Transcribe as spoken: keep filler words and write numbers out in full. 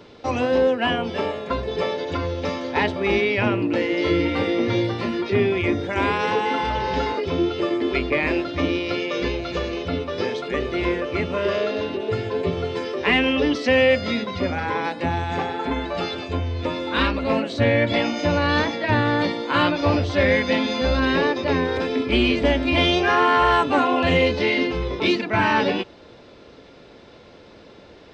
All around us as we humbly to you cry, we can feel the strength you give us, and we'll serve you till I die. I'm gonna serve him till I die. I'm gonna serve him till I die. He's the King of all ages. He's the bride and